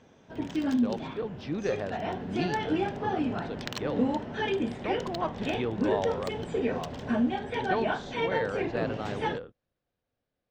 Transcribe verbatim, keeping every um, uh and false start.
Still, Judah has no need for such guilt. Don't go up to Gilgal or up to the top. Don't swear as Adonai lives.